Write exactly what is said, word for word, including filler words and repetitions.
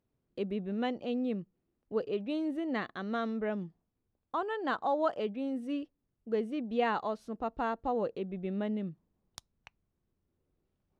Abibiman anim wɔ Edwindzi na Amambra mu. Ɔno na ɔwɔ Edwindzi guadzibea a ɔso papaapa wɔ Abibiman mu.